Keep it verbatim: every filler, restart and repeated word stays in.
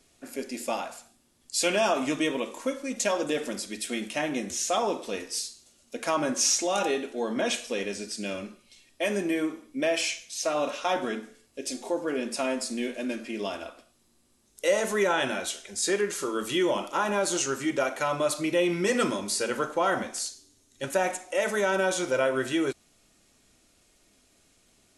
fifty-five. So now you'll be able to quickly tell the difference between Kangen's solid plates, the common slotted or mesh plate as it's known, and the new mesh solid hybrid that's incorporated in Tyne's new M M P lineup. Every ionizer considered for review on ionizers review dot com must meet a minimum set of requirements. In fact, every ionizer that I review is